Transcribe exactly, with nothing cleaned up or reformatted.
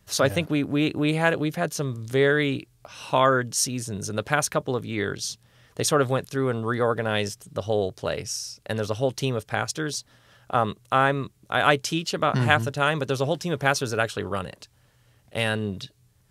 So yeah. I think we we we had we've had some very hard seasons in the past couple of years. They sort of went through and reorganized the whole place, and there's a whole team of pastors. Um, I'm I, I teach about mm-hmm. half the time, but there's a whole team of pastors that actually run it, and